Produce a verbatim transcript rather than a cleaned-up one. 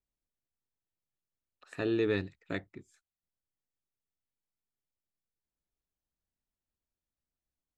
خلي بالك، ركز.